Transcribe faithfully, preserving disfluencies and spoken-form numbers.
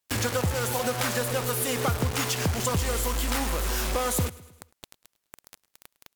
Je te fais un son de plus, j'espère que c'est pas trop kitsch. Pour changer un son qui move, pas un son